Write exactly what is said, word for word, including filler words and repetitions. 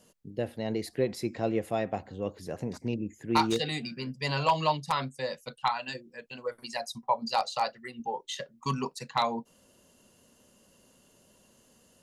Definitely, and it's great to see Kaliafai back as well, because I think it's nearly three Absolutely. years. Absolutely, it's been a long, long time for, for Cal. I, know, I don't know whether he's had some problems outside the ring, but good luck to Cal.